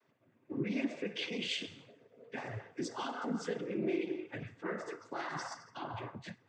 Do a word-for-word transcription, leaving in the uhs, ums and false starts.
Reification. That is often said to be made a first-class object.